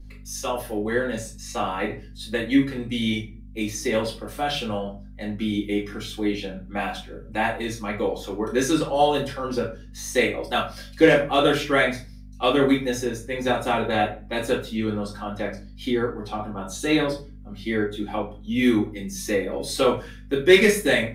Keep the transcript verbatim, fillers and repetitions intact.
self-awareness side so that you can be a sales professional and be a persuasion master. That is my goal. So we're, this is all in terms of sales. Now, you could have other strengths, other weaknesses, things outside of that. That's up to you in those contexts. Here, we're talking about sales. I'm here to help you in sales. So the biggest thing